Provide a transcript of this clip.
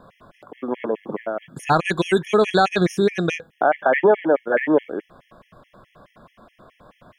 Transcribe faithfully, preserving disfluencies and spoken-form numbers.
സാറിന് കോഴിക്കോട് വല്ലാതെ മിസ് ചെയ്യുന്നുണ്ട്. കഴിഞ്ഞ കഴിഞ്ഞ